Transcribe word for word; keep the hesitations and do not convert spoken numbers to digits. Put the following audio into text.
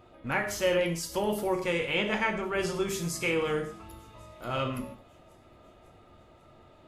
Max settings, full four K, and I have the resolution scaler. Um,